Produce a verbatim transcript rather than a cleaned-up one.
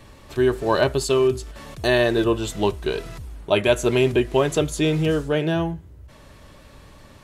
three or four episodes, and it'll just look good. Like, that's the main big points I'm seeing here right now.